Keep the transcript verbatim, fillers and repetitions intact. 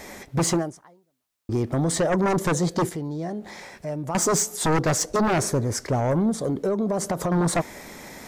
ein bisschen ans Eingemachte geht. Man muss ja irgendwann für sich definieren, was ist so das Innerste des Glaubens und irgendwas davon muss auch